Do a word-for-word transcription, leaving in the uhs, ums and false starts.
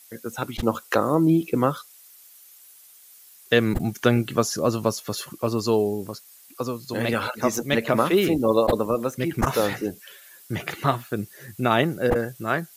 Das habe ich noch gar nie gemacht. Ähm, und dann was, also was, was, also so, was, also so ja, Mac, ja, dieses McCafé oder oder was gibt's da? McMuffin. Nein, äh, nein,